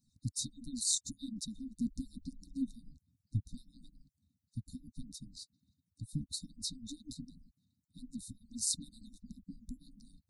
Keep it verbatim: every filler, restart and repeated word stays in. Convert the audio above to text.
The tigers trying to hold the dead and the living, the ploughmen, the carpenters, the fox-hunting gentlemen, and the farmers smelling of mud and brandy.